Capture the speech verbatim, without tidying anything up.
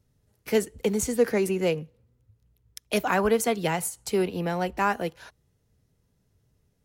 Because, and this is the crazy thing, if I would have said yes to an email like that, like,